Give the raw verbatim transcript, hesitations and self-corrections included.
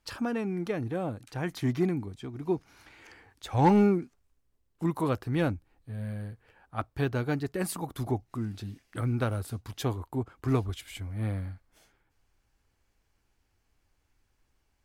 참아내는 게 아니라 잘 즐기는 거죠. 그리고 정 울 것 같으면 에, 앞에다가 이제 댄스곡 두 곡을 이제 연달아서 붙여갖고 불러보십시오. 예.